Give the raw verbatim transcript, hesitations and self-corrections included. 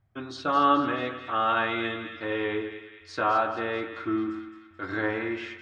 Samech Ayin Pei Tzadeh Kuf Reish